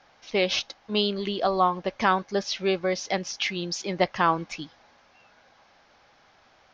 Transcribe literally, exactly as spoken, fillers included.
fished mainly along the countless rivers and streams in the county.